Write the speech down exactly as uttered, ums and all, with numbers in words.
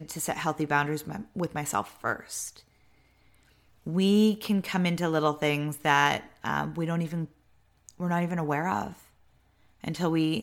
to set healthy boundaries with myself first. We can come into little things that um, we don't even, we're not even aware of until we